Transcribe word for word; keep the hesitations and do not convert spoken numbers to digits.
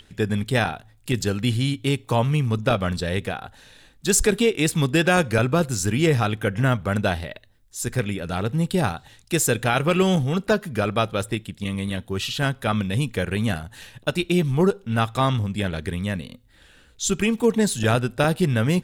ਤੇ ਦਿਨ ਕਿਹਾ ਕਿ ਜਲਦੀ ਹੀ ਇਹ ਕੌਮੀ ਮੁੱਦਾ ਬਣ ਜਾਏਗਾ, ਜਿਸ ਕਰਕੇ ਇਸ ਮੁੱਦੇ ਦਾ ਗੱਲਬਾਤ ਜ਼ਰੀਏ ਹੱਲ ਕੱਢਣਾ ਬਣਦਾ ਹੈ। ਸਿਖਰਲੀ ਅਦਾਲਤ ਨੇ ਕਿਹਾ ਕਿ ਸਰਕਾਰ ਵੱਲੋਂ ਹੁਣ ਤੱਕ ਗੱਲਬਾਤ ਵਾਸਤੇ ਕੀਤੀਆਂ ਗਈਆਂ ਕੋਸ਼ਿਸ਼ਾਂ ਕੰਮ ਨਹੀਂ ਕਰ ਰਹੀਆਂ ਅਤੇ ਇਹ ਮੁੜ ਨਾਕਾਮ ਹੁੰਦੀਆਂ ਲੱਗ ਰਹੀਆਂ ਨੇ। ਸੁਪਰੀਮ ਕੋਰਟ ਨੇ ਸੁਝਾਅ ਦਿੱਤਾ ਕਿ ਨਵੇਂ